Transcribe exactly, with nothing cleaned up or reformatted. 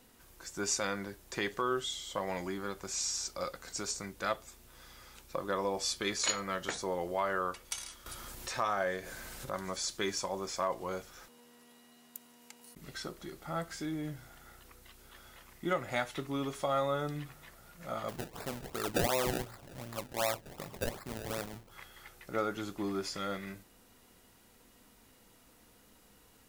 because this end tapers, so I want to leave it at this uh, consistent depth. So I've got a little spacer in there, just a little wire tie that I'm going to space all this out with. Mix up the epoxy. You don't have to glue the file in, uh, but since there's blood on the block, I'd rather just glue this in.